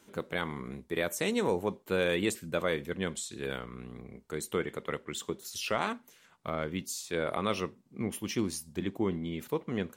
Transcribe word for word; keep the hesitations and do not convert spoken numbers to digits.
прям переоценивал. Вот если давай вернемся к истории, которая происходит в США, ведь она же ну, случилась далеко не в тот момент,